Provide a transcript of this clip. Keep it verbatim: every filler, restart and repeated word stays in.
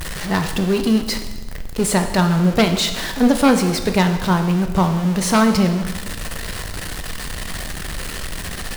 And after we eat, he sat down on the bench, and the fuzzies began climbing upon and beside him.